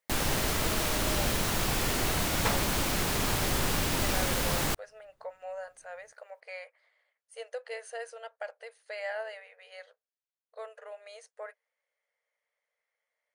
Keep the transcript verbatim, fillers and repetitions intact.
Pues me incomodan, ¿sabes? Como que siento que esa es una parte fea de vivir con roomies porque